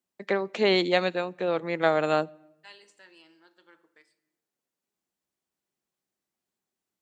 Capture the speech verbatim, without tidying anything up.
Creo que ya me tengo que dormir, la verdad. Dale, está bien, no te preocupes.